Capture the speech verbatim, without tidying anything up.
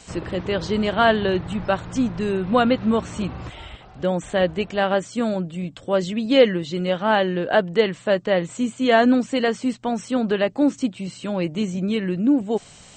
secrétaire général du parti de Mohamed Morsi. Dans sa déclaration du trois juillet, le général Abdel Fattah el-Sisi a annoncé la suspension de la Constitution et désigné le nouveau